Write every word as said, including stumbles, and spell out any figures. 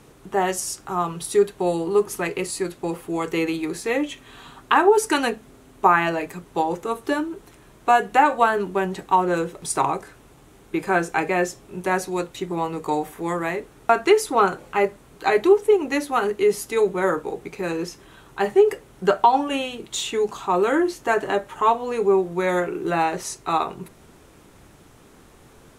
that's um, suitable, looks like it's suitable for daily usage. I was gonna buy like both of them, but that one went out of stock because I guess that's what people want to go for, right? But this one, I, I do think this one is still wearable because I think the only two colors that I probably will wear less um,